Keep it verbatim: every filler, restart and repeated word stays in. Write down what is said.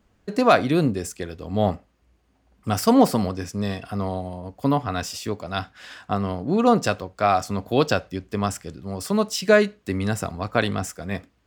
れてはいるんですけれども、まあ、そもそもですね、あのこの話しようかな。あのウーロン茶とかその紅茶って言ってますけれども、その違いって皆さん分かりますかね。